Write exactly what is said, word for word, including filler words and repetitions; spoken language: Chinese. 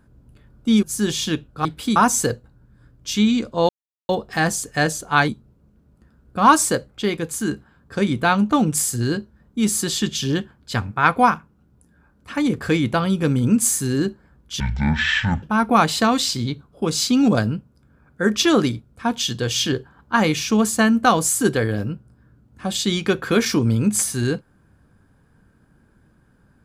第五字是 gossip，G O S S I。gossip 这个字可以当动词，意思是指讲八卦。它也可以当一个名词，指的是八卦消息或新闻。而这里它指的是爱说三道四的人，它是一个可数名词。